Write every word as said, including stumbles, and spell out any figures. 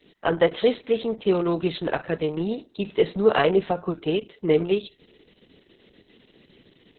An der Christlichen Theologischen Akademie gibt es nur eine Fakultät, nämlich